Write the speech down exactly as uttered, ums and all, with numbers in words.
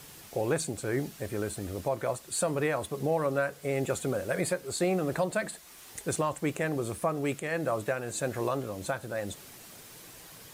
or listen to, if you're listening to the podcast, somebody else. But more on that in just a minute. Let me set the scene and the context. This last weekend was a fun weekend. I was down in central London on Saturday and